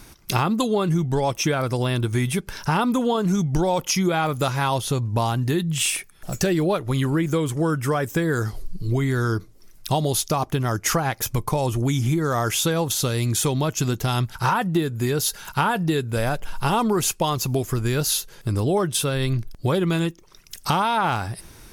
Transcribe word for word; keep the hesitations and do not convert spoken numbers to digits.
I'm the one who brought you out of the land of Egypt. I'm the one who brought you out of the house of bondage. I'll tell you what, when you read those words right there, we're almost stopped in our tracks because we hear ourselves saying so much of the time, I did this, I did that, I'm responsible for this. And the Lord's saying, wait a minute, I